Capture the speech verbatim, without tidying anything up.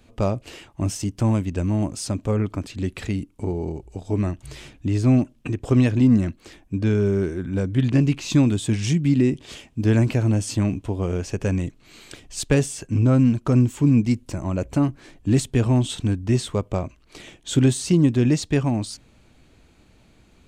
pas, en citant évidemment saint Paul quand il écrit aux, aux Romains. Lisons les premières lignes de la bulle d'indiction de ce jubilé de l'incarnation pour euh, cette année. Spes non confundit, en latin, l'espérance ne déçoit pas. Sous le signe de l'espérance,